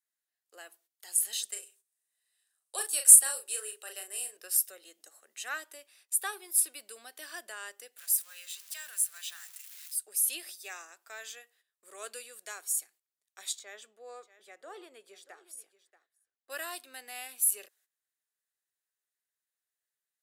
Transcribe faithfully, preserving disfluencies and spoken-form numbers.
Лев: та завжди. От як став білий палянин до сто літ доходжати, став він собі думати гадати, про своє життя розважати. З усіх я, каже, вродою вдався, а ще ж бо я долі не діждався. Порадь мене, зір...